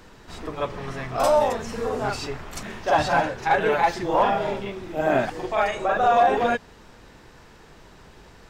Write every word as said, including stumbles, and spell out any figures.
시동갑 동생. 어, 역시. 자, 자, 잘 들어가시고. 네. 굿바이. 만나요.